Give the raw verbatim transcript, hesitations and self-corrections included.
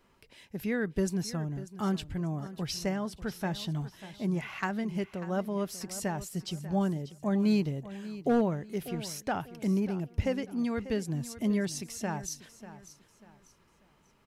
If you're a business owner, business entrepreneur, owner, or sales or professional, sales professional and you haven't hit the level of success that you've wanted or needed, or if you're stuck in needing a pivot in your business and your success,